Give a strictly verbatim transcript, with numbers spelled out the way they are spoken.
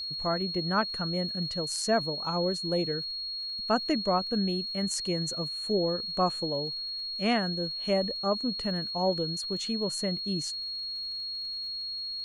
The party did not come in until several hours later, but they brought the meat and skins of four buffalo, and the head of Lieutenant Alden's, which he will send east.